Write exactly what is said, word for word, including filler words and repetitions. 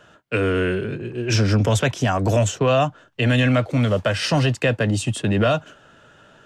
Euh, je, je ne pense pas qu'il y ait un grand soir. Emmanuel Macron ne va pas changer de cap à l'issue de ce débat.